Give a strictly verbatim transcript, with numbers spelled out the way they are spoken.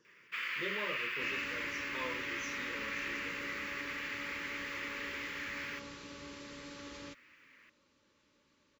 Name one of your closest friends, how you see or see them.